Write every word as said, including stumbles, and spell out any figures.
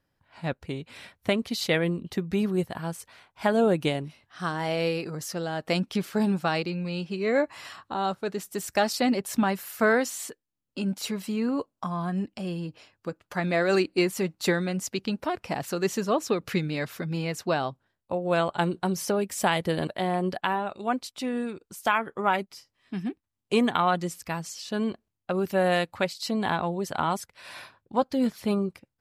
Happy. Thank you, Sharon, to be with us. Hello again. Hi, Ursula. Thank you for inviting me here uh, for this discussion. It's my first interview on a what primarily is a German-speaking podcast. So this is also a premiere for me as well. Oh, well, I'm I'm so excited, and, and I want to start right mm-hmm. in our discussion with a question I always ask. What do you think